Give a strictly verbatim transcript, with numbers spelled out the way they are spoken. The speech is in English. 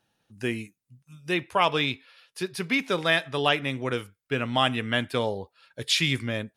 the they probably to, to beat the the Lightning would have been a monumental achievement.